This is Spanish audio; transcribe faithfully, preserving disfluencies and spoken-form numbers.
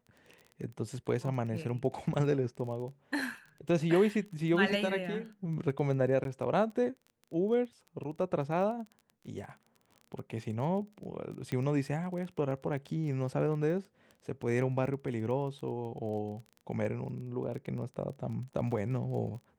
Entonces puedes amanecer un Ok. poco mal del estómago. Entonces, si yo, visit- si yo Mala visitara aquí, idea. mm, recomendaría restaurante, Ubers, ruta trazada y ya. Porque si no, pu- si uno dice, ah, voy a explorar por aquí y no sabe dónde es, se puede ir a un barrio peligroso o comer en un lugar que no está tan, tan bueno o